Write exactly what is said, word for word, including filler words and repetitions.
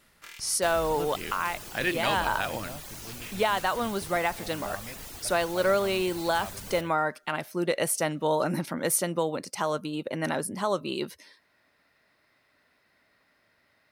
So I I didn't yeah. know about that one. Yeah, that one was right after Denmark. So I literally left Denmark and I flew to Istanbul, and then from Istanbul went to Tel Aviv, and then I was in Tel Aviv